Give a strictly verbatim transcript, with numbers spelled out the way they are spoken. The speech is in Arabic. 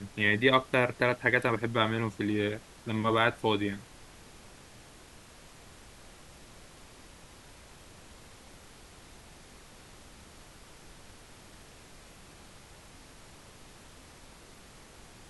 يعني دي اكتر ثلاث حاجات انا بحب اعملهم في اليوم لما بقعد فاضي يعني.